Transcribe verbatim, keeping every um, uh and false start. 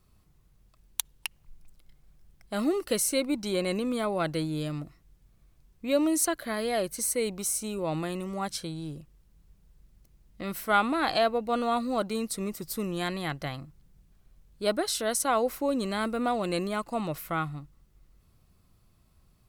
Ahum kɛseɛ bi di yɛn anim ya wɔ adayie mu. Wiem nsakraeɛ a ɛte sɛ ebi sii wɔ ɔman no mu akyɛ yie. Mframa a ɛrebɔbɔ no ahoɔden tumi tutu nnua ne adan. Yɛbɛsrɛ sɛ awofoɔ nyinaa bɛma wɔn ani akɔ mmɔfra ho.